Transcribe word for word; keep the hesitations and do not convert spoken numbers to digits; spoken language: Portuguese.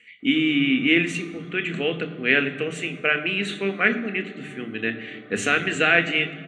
E, e ele se encontrou de volta com ela. Então, assim, para mim isso foi o mais bonito do filme, né? Essa amizade entre